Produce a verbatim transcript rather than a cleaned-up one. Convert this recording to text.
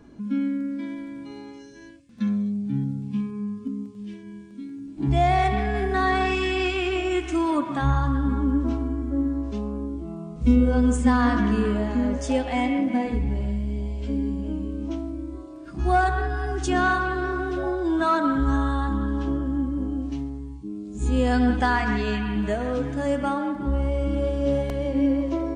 Đến nay thu tàn phương xa kia chiếc én bay về khuất trăng non ngàn, riêng ta nhìn đâu thấy bóng quê.